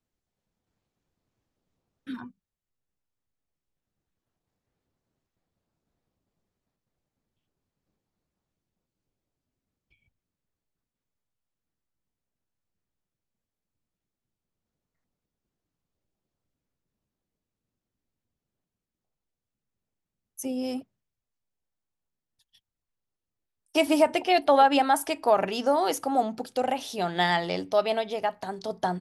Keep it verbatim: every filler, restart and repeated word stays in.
Ajá. Sí. Que fíjate que todavía más que corrido es como un poquito regional, él todavía no llega tanto, tanto.